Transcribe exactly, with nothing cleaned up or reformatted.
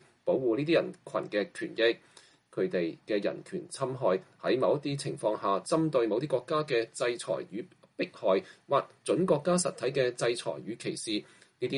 保護呢啲人群嘅權益。佢哋嘅人權侵害喺某一啲情況下，針對某啲國家嘅制裁與迫害，或準國家實體嘅制裁與歧視。